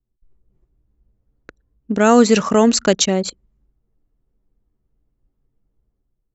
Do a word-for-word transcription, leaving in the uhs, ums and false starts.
браузер хром скачать